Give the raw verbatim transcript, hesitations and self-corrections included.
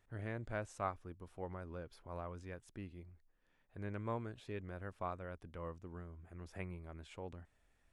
Her hand passed softly before my lips while I was yet speaking, and in a moment she had met her father at the door of the room, and was hanging on his shoulder.